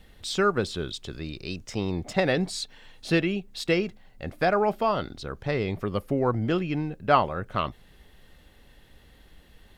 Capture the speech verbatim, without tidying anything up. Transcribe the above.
Services to the eighteen tenants. City, state, and federal funds are paying for the four million dollars comp.